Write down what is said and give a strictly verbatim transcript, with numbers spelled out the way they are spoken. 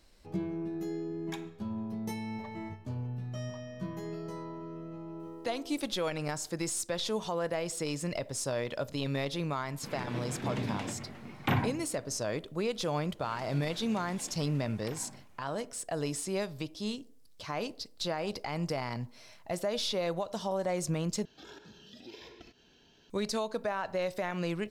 Thank you for joining us for this special holiday season episode of the Emerging Minds Families podcast. In this episode, we are joined by Emerging Minds team members Alex, Alicia, Vicky, Kate, Jade and Dan as they share what the holidays mean to them. We talk about their family rituals